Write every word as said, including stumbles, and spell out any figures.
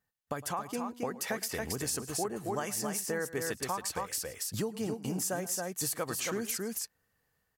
By talking, By talking or, texting or texting with a supportive, with a supportive licensed therapist at Talkspace, you'll gain insights, discover, discover truths, truths